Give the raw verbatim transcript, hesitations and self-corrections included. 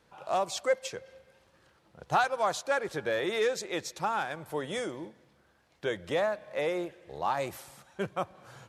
of Scripture. The title of our study today is, It's Time for You to Get a Life.